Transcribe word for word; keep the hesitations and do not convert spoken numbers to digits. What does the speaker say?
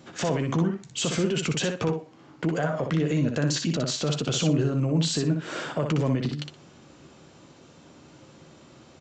For at vinde guld, så føltes du tæt på. Du er og bliver en af dansk idræts største personligheder nogensinde, og du var med dit